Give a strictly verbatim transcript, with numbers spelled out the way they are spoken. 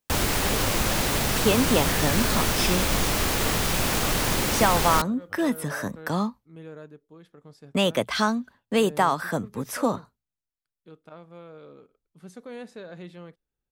甜点很好吃。小王个子很高。那个汤味道很不错。